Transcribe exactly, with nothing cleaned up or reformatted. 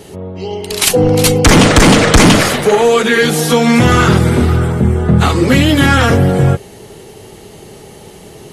Сводит с ума, а меня